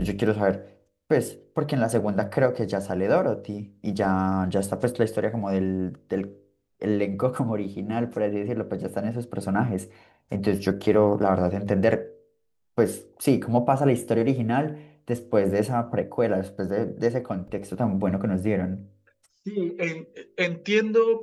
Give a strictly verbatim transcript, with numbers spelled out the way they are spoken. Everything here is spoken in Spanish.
Yo quiero saber, pues, porque en la segunda creo que ya sale Dorothy y ya, ya está pues la historia como del, del elenco como original, por así decirlo, pues ya están esos personajes. Entonces yo quiero, la verdad, entender, pues sí, cómo pasa la historia original después de esa precuela, después de, de ese contexto tan bueno que nos dieron. Sí, en- entiendo